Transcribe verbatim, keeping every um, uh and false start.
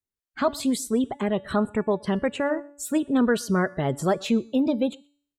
Helps you sleep at a comfortable temperature? Sleep Number smart beds let you individually